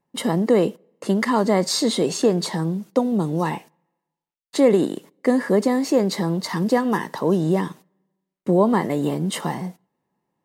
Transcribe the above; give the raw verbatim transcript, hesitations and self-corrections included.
船队停靠在赤水县城东门外，这里跟合江县城长江码头一样，泊满了盐船。